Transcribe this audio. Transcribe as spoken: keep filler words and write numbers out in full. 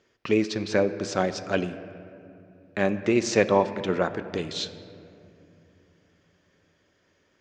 placed himself beside Ali, and they set off at a rapid pace.